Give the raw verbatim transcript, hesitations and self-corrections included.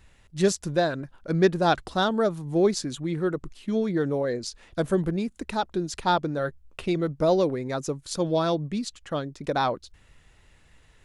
Just then, amid that clamor of voices, we heard a peculiar noise, and from beneath the captain's cabin there came a bellowing as of some wild beast trying to get out.